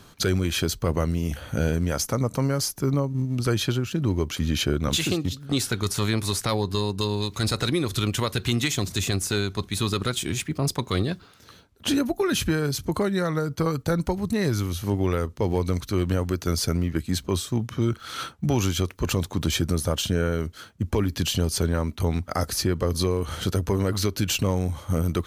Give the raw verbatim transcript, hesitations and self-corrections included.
zajmuje się sprawami miasta, natomiast no, zdaje się, że już niedługo przyjdzie się nam dziesięć wszystkim. dni z tego, co wiem, zostało do, do końca terminu, w którym trzeba te pięćdziesiąt tysięcy podpisów zebrać. Śpi pan spokojnie? Czy ja w ogóle śpię spokojnie, ale to, ten powód nie jest w ogóle powodem, który miałby ten sen mi w jakiś sposób burzyć. Od początku dość jednoznacznie i politycznie oceniam tą akcję bardzo, że tak powiem, egzotyczną, do